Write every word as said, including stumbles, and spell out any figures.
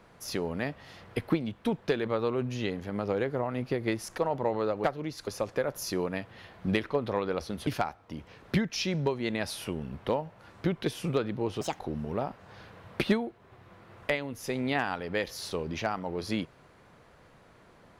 e quindi tutte le patologie infiammatorie croniche che escono proprio da scaturiscono questa alterazione del controllo della sensazione. Infatti, più cibo viene assunto, più tessuto adiposo si accumula, più è un segnale verso, diciamo così,